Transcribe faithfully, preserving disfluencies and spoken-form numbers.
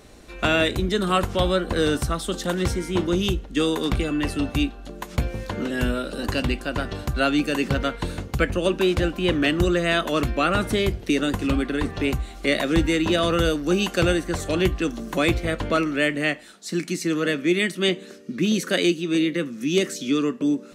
Engine horse power सात सौ छियानवे सीसी, वही जो कि हमने सुजुकी का देखा था, रावी का देखा था। पेट्रोल पे ही चलती है, मैनुअल है और बारह से तेरह किलोमीटर इस पे एवरेज दे रही है। और वही कलर इसका सॉलिड वाइट है, पर्ल रेड है, सिल्की सिल्वर है। वेरिएंट्स में भी इसका एक ही वेरिएंट है वी एक्स यूरो टू।